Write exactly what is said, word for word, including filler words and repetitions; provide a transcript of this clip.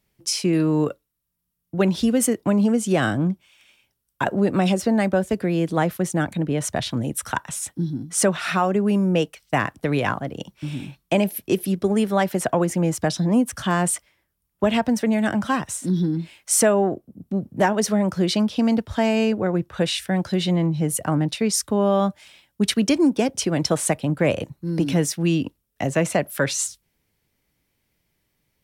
to when he was when he was young. We, my husband and I both agreed life was not going to be a special needs class. Mm-hmm. So how do we make that the reality? Mm-hmm. And if if you believe life is always going to be a special needs class, what happens when you're not in class? Mm-hmm. So that was where inclusion came into play, where we pushed for inclusion in his elementary school, which we didn't get to until second grade mm-hmm. because we, as I said, first